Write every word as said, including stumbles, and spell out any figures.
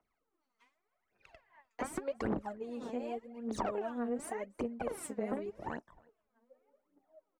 Asmi d-wwḍen yikayaden imezwura ɣer-s, ɛeddin di tesdawit.